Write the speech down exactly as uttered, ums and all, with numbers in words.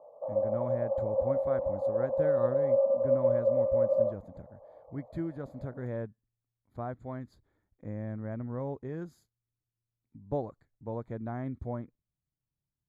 and Gano had twelve point five points. So right there, already Gano has more points than Justin Tucker. Week two, Justin Tucker had five points, and random roll is Bullock. Bullock had nine point